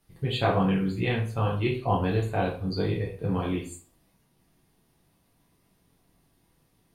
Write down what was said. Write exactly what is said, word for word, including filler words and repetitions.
ریتم شبانه روزی انسان یک عامل سرطانزای احتمالی است.